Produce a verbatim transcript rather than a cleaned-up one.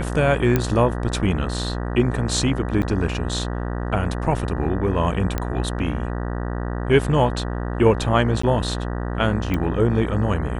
If there is love between us, inconceivably delicious and profitable will our intercourse be. If not, your time is lost, and you will only annoy me.